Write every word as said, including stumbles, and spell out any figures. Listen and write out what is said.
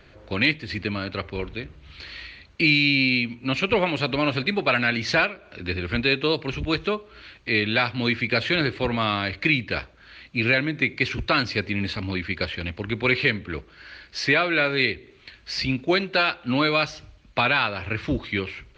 con este sistema de transporte. Y nosotros vamos a tomarnos el tiempo para analizar, desde el Frente de Todos, por supuesto, eh, las modificaciones de forma escrita y realmente qué sustancia tienen esas modificaciones. Porque, por ejemplo, se habla de cincuenta nuevas paradas, refugios,